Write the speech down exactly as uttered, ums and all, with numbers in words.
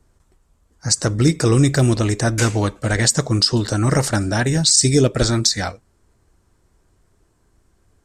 Establir que l'única modalitat de vot per a aquesta consulta no referendària sigui la presencial.